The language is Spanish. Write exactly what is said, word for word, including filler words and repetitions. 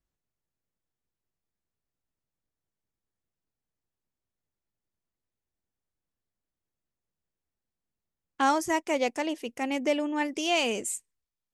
Ah, o sea que allá califican es del uno al diez.